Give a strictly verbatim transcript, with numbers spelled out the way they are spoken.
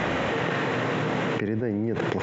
Передай нет.